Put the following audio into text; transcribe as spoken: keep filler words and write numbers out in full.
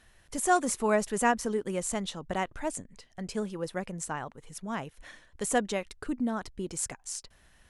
To sell this forest was absolutely essential, but at present, until he was reconciled with his wife, the subject could not be discussed.